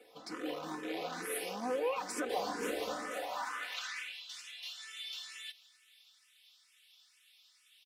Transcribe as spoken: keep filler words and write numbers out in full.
to be more flexible.